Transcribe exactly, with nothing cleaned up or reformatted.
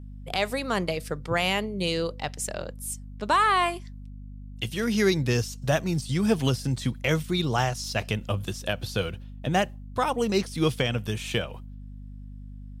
every Monday for brand new episodes. Bye-bye. If you're hearing this, that means you have listened to every last second of this episode, and that probably makes you a fan of this show.